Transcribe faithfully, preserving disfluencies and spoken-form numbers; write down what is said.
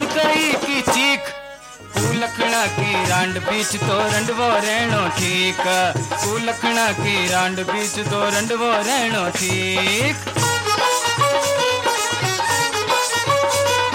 कई की चीख लखना की रांड बीच तो रंडवो रहनो ठीक लखना की रांड बीच तो रंडवो रहनो ठीक।